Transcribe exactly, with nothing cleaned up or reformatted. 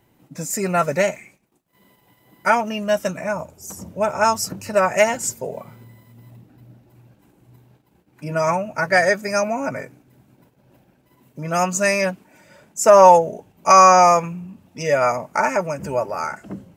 to see another day. I don't need nothing else. What else could I ask for? You know, I got everything I wanted. You know what I'm saying? So, um, yeah, I have went through a lot.